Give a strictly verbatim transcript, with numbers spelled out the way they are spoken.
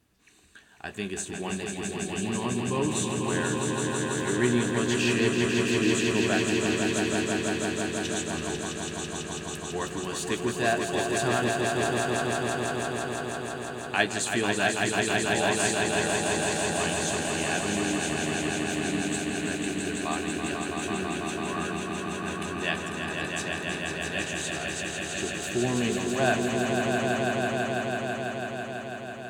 I think it's the one that you lean on the most, where you're reading a bunch of shit, you just go back to back, back, back, back, back, back, back, back, just one over. Or if you want to stick with that all the time, I just feel that I find so many avenues that give your body the opportunity to connect and exercise to performing a rep.